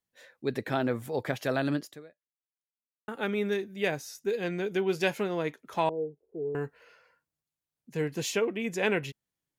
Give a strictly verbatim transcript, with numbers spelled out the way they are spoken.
with the kind of orchestral elements to it. I mean, the, yes, the, and the, there was definitely like a call for there. The show needs energy.